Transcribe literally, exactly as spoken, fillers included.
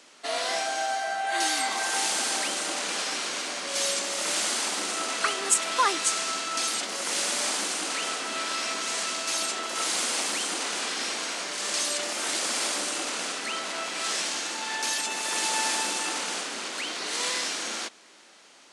I must fight.